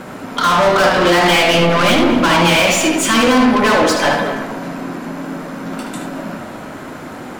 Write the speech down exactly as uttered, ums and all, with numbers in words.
Abokatu lana egin nuen, baina ez zitzaidan hura gustatu.